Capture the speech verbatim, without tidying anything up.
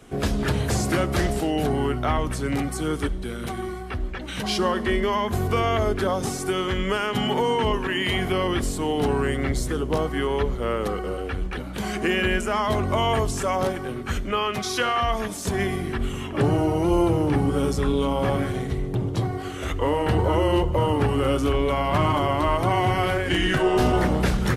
Stepping forward out into the day, shrugging off the dust of memory, though it's soaring still above your head. It is out of sight and none shall see. Oh, there's a light. Oh, oh, oh, there's a light.